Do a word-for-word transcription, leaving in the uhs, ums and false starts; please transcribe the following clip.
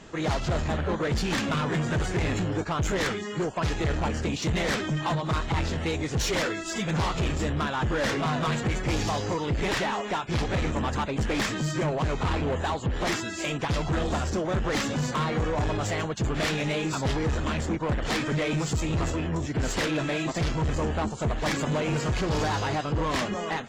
I'll just have an Earl Grey tea. My rings never spin, to the contrary. You'll find that they're quite stationary. All of my action figures are cherry. Stephen Hawking's in my library. My MySpace page all totally pimped out. Got people begging for my top eight spaces. Yo, I know pie to a thousand places. Ain't got no grill, but I still wear braces. I order all of my sandwiches with mayonnaise. I'm a whiz, a minesweeper, I can play for days. Once you see my sweet moves, you're gonna stay amazed. My fingers moving so fast, I'll set the place ablaze. Some killer rap I haven't run. At